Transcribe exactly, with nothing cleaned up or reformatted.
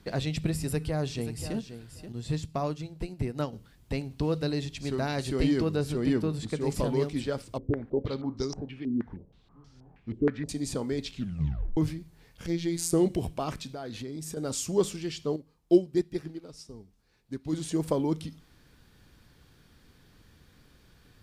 A gente precisa que a agência, que a agência nos respalde e entender. Não, tem toda a legitimidade, senhor, senhor tem, Ivo, todas, tem Ivo, todos os credenciamentos. O senhor falou que já apontou para mudança de veículo. O senhor disse inicialmente que houve rejeição por parte da agência na sua sugestão ou determinação. Depois o senhor falou que